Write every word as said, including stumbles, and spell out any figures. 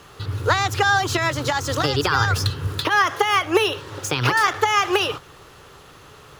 Let's go, insurance adjusters. Let's eighty dollars. Go. Cut that meat. Sandwich. Cut that meat.